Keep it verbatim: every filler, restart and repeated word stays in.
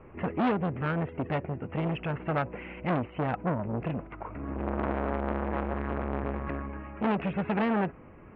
I od dvanaest i petnaest do trinaest časova emisija U ovom trenutku. Inače, što se vremena